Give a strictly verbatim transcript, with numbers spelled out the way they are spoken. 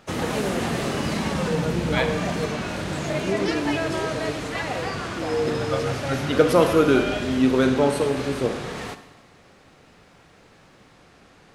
Et comme ça entre eux deux, ils reviennent pas ensemble tout ça.